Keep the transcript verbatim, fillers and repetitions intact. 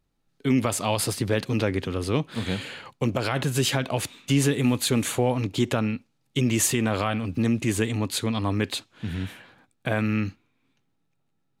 irgendwas aus, dass die Welt untergeht oder so. Okay. Und bereitet sich halt auf diese Emotion vor und geht dann in die Szene rein und nimmt diese Emotion auch noch mit. Mhm. Ähm,